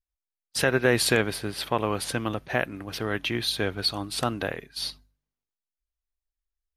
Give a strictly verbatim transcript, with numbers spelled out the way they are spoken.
Saturday services follow a similar pattern with a reduced service on Sundays.